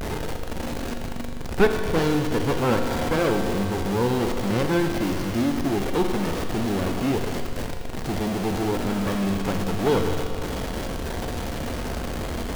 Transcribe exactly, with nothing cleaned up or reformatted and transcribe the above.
Fritz claims that Hitler excelled in his role as commander-in-chief due to his openness to new ideas, his individual unbending sense of will.